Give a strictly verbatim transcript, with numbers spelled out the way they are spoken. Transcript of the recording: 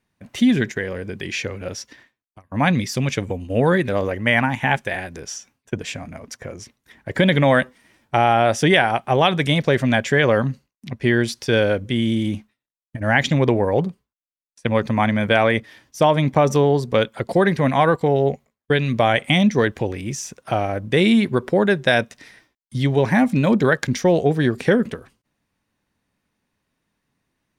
teaser trailer that they showed us uh, reminded me so much of Omori that I was like, man, I have to add this to the show notes because I couldn't ignore it. Uh, so yeah, a lot of the gameplay from that trailer appears to be interaction with the world, similar to Monument Valley, solving puzzles. But according to an article written by Android Police, uh, they reported that you will have no direct control over your character.